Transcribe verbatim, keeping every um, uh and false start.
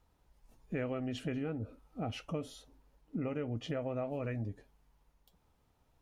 Hego hemisferioan askoz lore gutxiago dago oraindik.